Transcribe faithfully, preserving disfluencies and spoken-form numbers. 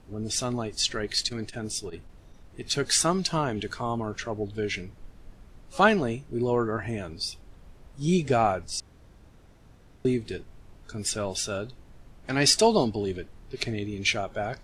when the sunlight strikes too intensely. It took some time to calm our troubled vision. Finally, we lowered our hands. Ye gods! Believed it, Conseil said. And I still don't believe it, the Canadian shot back.